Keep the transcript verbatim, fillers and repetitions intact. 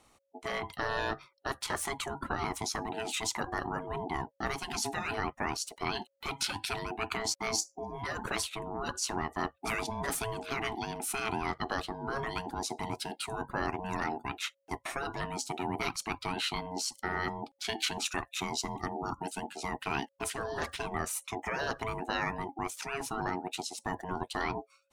that uh, are tougher to acquire for somebody who's just got that one window. And I think it's a very high price to pay, particularly because there's no question whatsoever, there is nothing inherently inferior about a monolingual's ability to acquire a new language. The problem is to do with expectations and teaching structures and, and what we think is okay. If you're lucky enough to grow up in an environment where three or four languages are spoken all the time,